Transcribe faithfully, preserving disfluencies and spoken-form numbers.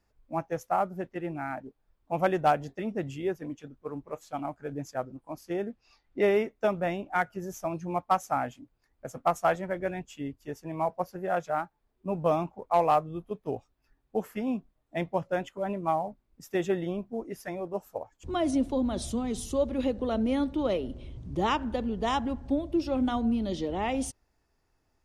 um atestado veterinário com validade de trinta dias, emitido por um profissional credenciado no Conselho, e aí também a aquisição de uma passagem. Essa passagem vai garantir que esse animal possa viajar no banco ao lado do tutor. Por fim, é importante que o animal esteja limpo e sem odor forte. Mais informações sobre o regulamento em w w w ponto jornal minas gerais